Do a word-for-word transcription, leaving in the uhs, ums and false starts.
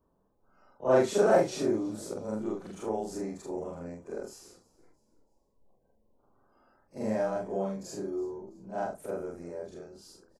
Like, should I choose, I'm going to do a control Z to eliminate this. And I'm going to not feather the edges.